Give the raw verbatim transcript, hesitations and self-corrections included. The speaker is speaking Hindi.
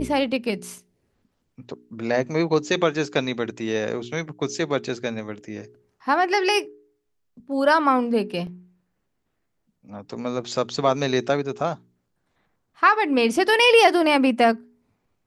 सारी टिकट्स। तो ब्लैक में भी खुद से परचेस करनी पड़ती है, उसमें भी खुद से परचेस करनी पड़ती है। हाँ मतलब लाइक पूरा अमाउंट देके। हाँ, तो मतलब सबसे बाद में लेता भी तो था। हाँ बट मेरे से तो नहीं लिया तूने अभी तक।